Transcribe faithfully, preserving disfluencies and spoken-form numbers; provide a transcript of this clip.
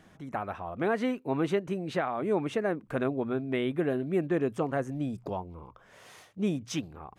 D打的好了，没关系，我们先听一下啊，因为我们现在可能我们每一个人面对的状态是逆光啊、逆境啊，